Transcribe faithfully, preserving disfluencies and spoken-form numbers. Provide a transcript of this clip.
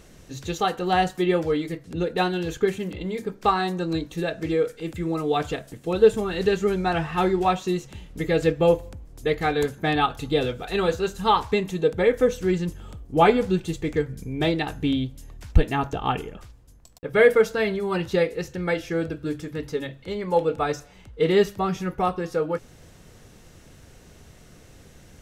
It's just like the last video where you could look down in the description and you could find the link to that video if you want to watch that before this one. It doesn't really matter how you watch these because they both, they kind of fan out together. But anyways, let's hop into the very first reason why your Bluetooth speaker may not be putting out the audio. The very first thing you want to check is to make sure the Bluetooth antenna in your mobile device, it is functioning properly. So what